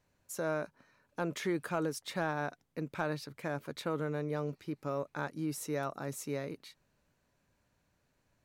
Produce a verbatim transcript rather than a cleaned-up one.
Uh, and True Colours Chair in Palliative Care for Children and Young People at U C L I C H.